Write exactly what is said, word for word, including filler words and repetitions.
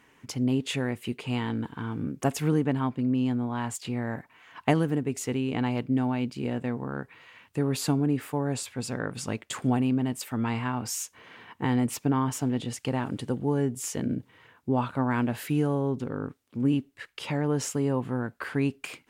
to nature if you can. Um, that's really been helping me in the last year. I live in a big city, and I had no idea there were there were so many forest preserves, like twenty minutes from my house. And it's been awesome to just get out into the woods and walk around a field or leap carelessly over a creek.